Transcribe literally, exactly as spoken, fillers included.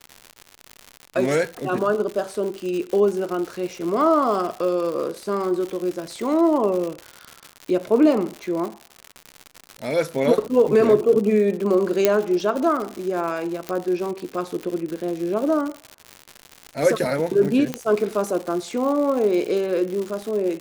Ouais, La ok. moindre personne qui ose rentrer chez moi euh, sans autorisation, il y a problème, tu vois. Ah ouais, à ce point-là? Autour- Ok. même autour du, de mon grillage du jardin, il n'y a, il y a pas de gens qui passent autour du grillage du jardin, hein. Ah ouais, Sans carrément, qu'elle le ok. dise, sans qu'elle fasse attention et, et d'une façon